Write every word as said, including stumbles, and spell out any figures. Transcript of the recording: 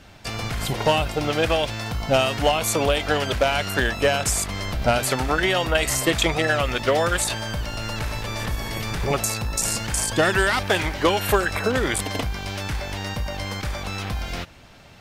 Some cloth in the middle, uh, lots of legroom in the back for your guests. Uh, some real nice stitching here on the doors. Let's start her up and go for a cruise.